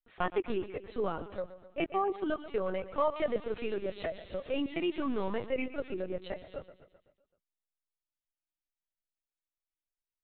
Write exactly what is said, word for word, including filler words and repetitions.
Fate clic su Altro e poi sull'opzione Copia del profilo di accesso e inserite un nome per il profilo di accesso.